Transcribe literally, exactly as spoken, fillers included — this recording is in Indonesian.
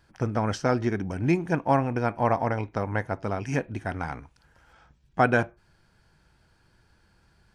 tentang nostalgia jika dibandingkan orang dengan orang-orang yang mereka telah lihat di Kanaan. Pada